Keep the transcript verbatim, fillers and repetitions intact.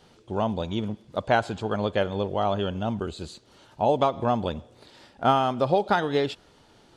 grumbling. Even a passage we're going to look at in a little while here in Numbers is all about grumbling. Um, the whole congregation